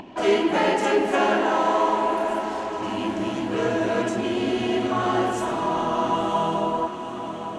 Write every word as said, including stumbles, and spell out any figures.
Den Weltenverlauf, die Liebe hört niemals auf.